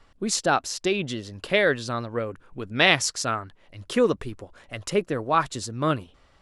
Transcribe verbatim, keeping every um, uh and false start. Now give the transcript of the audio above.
We stop stages and carriages on the road with masks on and kill the people and take their watches and money.